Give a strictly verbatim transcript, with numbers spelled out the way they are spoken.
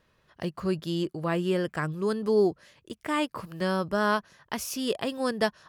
ꯑꯩꯈꯣꯏꯒꯤ ꯋꯥꯌꯦꯜ ꯀꯥꯡꯂꯣꯟꯕꯨ ꯏꯀꯥꯏ ꯈꯨꯝꯅꯕ ꯑꯁꯤ ꯑꯩꯉꯣꯟꯗ